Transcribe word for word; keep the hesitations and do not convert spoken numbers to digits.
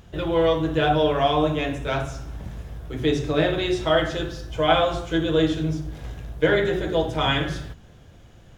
The world and the devil are all against us. We face calamities, hardships, trials, tribulations, very difficult times.